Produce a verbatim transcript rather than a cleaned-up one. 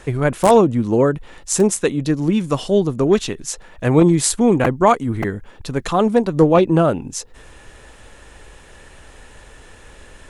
who had followed you, Lord, since that you did leave the hold of the witches, and when you swooned I brought you here, to the convent of the White Nuns.